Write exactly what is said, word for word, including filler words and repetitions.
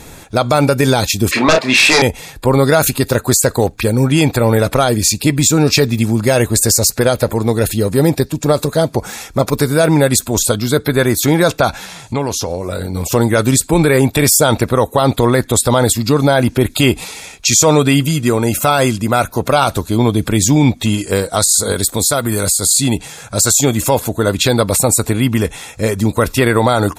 La banda dell'acido, filmati di scene pornografiche tra questa coppia, non rientrano nella privacy. Che bisogno c'è di divulgare questa esasperata pornografia? Ovviamente è tutto un altro campo, ma potete darmi una risposta. Giuseppe D'Arezzo, in realtà non lo so, non sono in grado di rispondere. È interessante però quanto ho letto stamane sui giornali, perché ci sono dei video nei file di Marco Prato, che è uno dei presunti eh, ass- responsabili dell'assassino assassino di Foffo, quella vicenda abbastanza terribile eh, di un quartiere romano, il